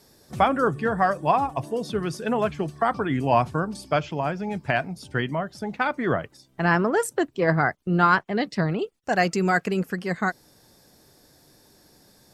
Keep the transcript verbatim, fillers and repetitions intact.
Founder of Gearhart Law, a full-service intellectual property law firm specializing in patents, trademarks, and copyrights. And I'm Elizabeth Gearhart, not an attorney, but I do marketing for Gearhart.